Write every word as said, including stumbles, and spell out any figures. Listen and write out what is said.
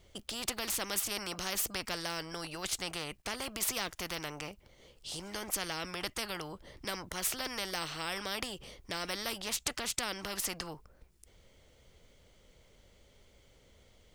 ಕೀಟಗಳ ಸಮಸ್ಯೆ ನಿಭಾಯಿಸ್ಬೇಕಲ್ಲ ಅನ್ನೋ ಯೋಚನೆಗೆ ತಲೆ ಬಿಸಿ ಆಗ್ತಿದೆ ನನಗೆ. ಹಿಂದೊಂದ್ಸಲ ಮಿಡತೆಗಳು ನಮ್ಮ ಫಸಲನ್ನೆಲ್ಲ ಹಾಳು ಮಾಡಿ ನಾವೆಲ್ಲ ಎಷ್ಟು ಕಷ್ಟ ಅನುಭವಿಸಿದ್ವು.